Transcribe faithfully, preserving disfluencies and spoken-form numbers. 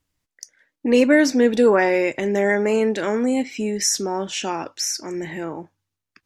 Neighbors moved away and there remained only a few small shops on the hill.